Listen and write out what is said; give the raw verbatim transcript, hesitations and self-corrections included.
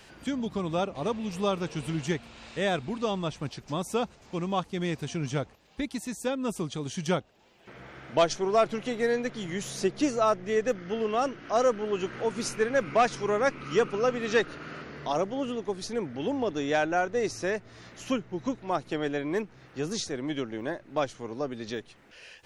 Tüm bu konular arabulucularda çözülecek. Eğer burada anlaşma çıkmazsa konu mahkemeye taşınacak. Peki sistem nasıl çalışacak? Başvurular Türkiye genelindeki yüz sekiz adliyede bulunan arabuluculuk ofislerine başvurarak yapılabilecek. Arabuluculuk ofisinin bulunmadığı yerlerde ise sulh hukuk mahkemelerinin yazı işleri müdürlüğüne başvurulabilecek.